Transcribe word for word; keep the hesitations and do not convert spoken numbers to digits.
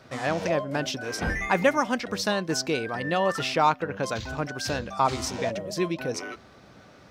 I don't think I've mentioned this. I've never one hundred percented this game. I know it's a shocker because I've one hundred percented obviously Banjo-Kazooie because